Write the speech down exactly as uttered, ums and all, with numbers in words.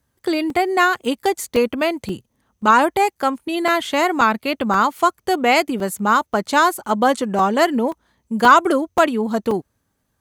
ક્લિન્ટનના એક જ સ્ટેટમેન્ટથી બાયોટેક કંપનીના શેરમાર્કેટમાં ફક્ત બે દિવસમાં પચાસ અબજ ડોલરનું ગાબડું પડ્યું હતું.